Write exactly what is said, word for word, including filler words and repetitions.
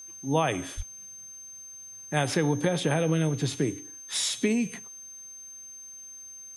life. And I say, well, Pastor, how do I know what to speak? Speak